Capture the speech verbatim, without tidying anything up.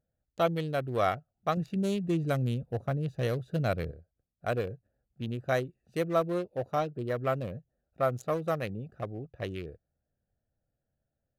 तामिलनाडुआ बांसिनै दैज्लांनि अखानि सायाव सोनारो आरो बिनिखाय जेब्लाबो अखा गैयाब्लानो रानस्राव जानायनि खाबु थायो।